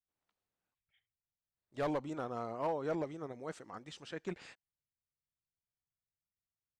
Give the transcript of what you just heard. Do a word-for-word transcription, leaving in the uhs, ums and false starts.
يلا بينا، انا اه يلا بينا، انا موافق، ما عنديش مشاكل.